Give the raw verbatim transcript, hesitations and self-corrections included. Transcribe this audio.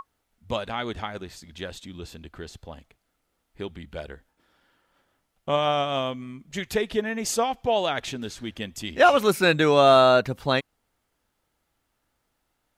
But I would highly suggest you listen to Chris Plank. He'll be better. Um, did you take in any softball action this weekend, T? Yeah, I was listening to uh, to Plank.